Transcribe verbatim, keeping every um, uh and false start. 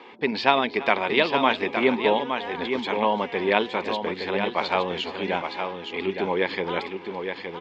Pensaban que tardaría algo más de tiempo en escuchar nuevo material tras despedirse el año pasado de su gira, el último viaje de las